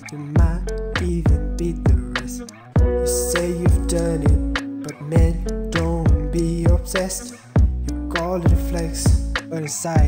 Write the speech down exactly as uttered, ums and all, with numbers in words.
You might even beat the rest. You say you've done it, but man, don't be obsessed. You call it a flex, but inside